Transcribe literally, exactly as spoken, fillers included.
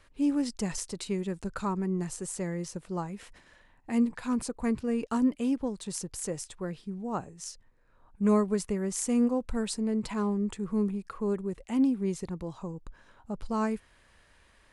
He was destitute of the common necessaries of life, and consequently unable to subsist where he was, nor was there a single person in town to whom he could, with any reasonable hope, apply